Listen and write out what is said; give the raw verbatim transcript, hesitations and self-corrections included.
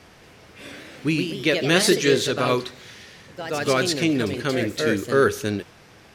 We get messages about God's kingdom coming to earth, and